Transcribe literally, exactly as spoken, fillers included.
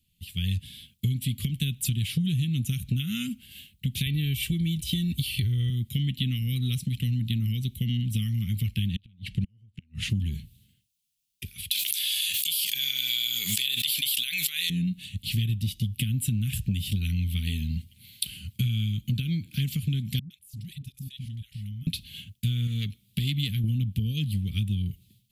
Weil irgendwie kommt er zu der Schule hin und sagt, na, du kleine Schulmädchen, ich äh, komme mit dir nach Hause, lass mich doch mit dir nach Hause kommen, sagen einfach deinen Eltern, ich bin auch auf deiner Schule. Ich äh, werde dich nicht langweilen, ich werde dich die ganze Nacht nicht langweilen. Äh, und dann einfach eine ganz straight, das finde ich schon wieder charmant, äh, Baby, I wanna ball you, also